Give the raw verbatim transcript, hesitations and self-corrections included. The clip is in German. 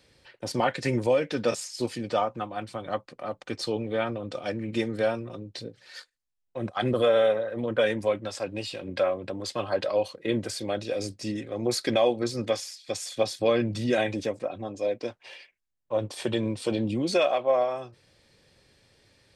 Das Marketing wollte, dass so viele Daten am Anfang ab abgezogen werden und eingegeben werden und und andere im Unternehmen wollten das halt nicht. Und da da muss man halt auch eben, deswegen meinte ich, also die man muss genau wissen, was was was wollen die eigentlich auf der anderen Seite. Und für den für den User aber